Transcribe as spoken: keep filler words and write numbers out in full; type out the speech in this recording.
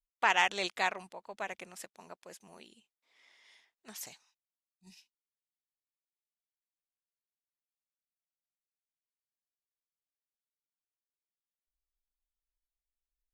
pararle el carro un poco para que no se ponga, pues, muy, no sé.